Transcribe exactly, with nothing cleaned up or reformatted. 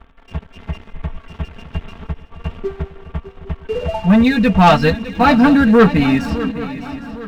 When you deposit five hundred rupees